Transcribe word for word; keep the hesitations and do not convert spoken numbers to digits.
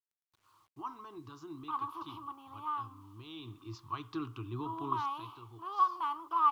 One man doesn't make อะไร a คือที king, มวันนี้หรื but อยัง a man is vital to รู้ Liverpool's ไหม title เรื่อ hopes. งนั้นกลาย